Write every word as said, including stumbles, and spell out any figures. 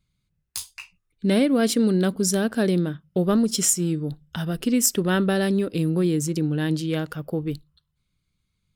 Naye lwaki mu nnaku za kalema oba mu kisiibo abakirisitu bambala nnyo engoye eziri mu langi ya kakobe?